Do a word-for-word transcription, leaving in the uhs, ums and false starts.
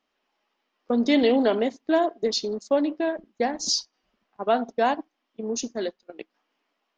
Contiene una mezcla de sinfónica, jazz, avant-garde y música electrónica.